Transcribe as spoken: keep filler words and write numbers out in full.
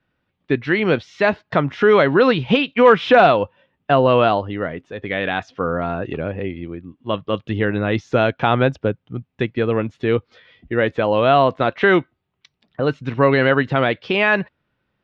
The dream of Seth come true. I really hate your show. L O L, he writes. I think I had asked for, uh, you know, hey, we'd love, love to hear the nice uh, comments, but we'll take the other ones too. He writes, L O L, it's not true. I listen to the program every time I can.